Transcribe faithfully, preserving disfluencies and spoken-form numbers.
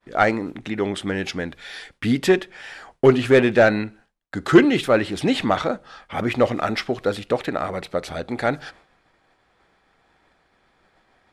Eingliederungsmanagement bietet und ich werde dann gekündigt, weil ich es nicht mache, habe ich noch einen Anspruch, dass ich doch den Arbeitsplatz halten kann.